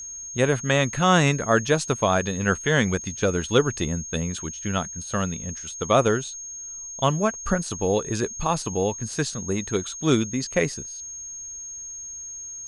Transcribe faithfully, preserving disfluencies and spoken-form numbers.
Yet if mankind are justified in interfering with each other's liberty in things which do not concern the interest of others, on what principle is it possible consistently to exclude these cases?